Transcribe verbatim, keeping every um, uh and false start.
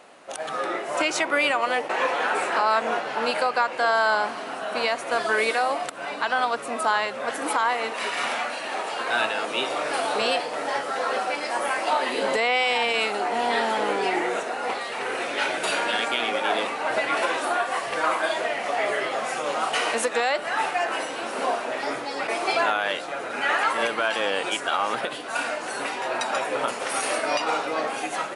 Taste your burrito. I want to. Um, Nico got the Fiesta burrito. I don't know what's inside. What's inside? I don't know. Meat. Meat. Dang. Mm. I can't even eat it. Is it good? Alright. We're about to eat the omelet.